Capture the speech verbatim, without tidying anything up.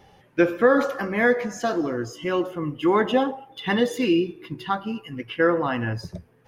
The first American settlers hailed from Georgia, Tennessee, Kentucky, and the Carolinas.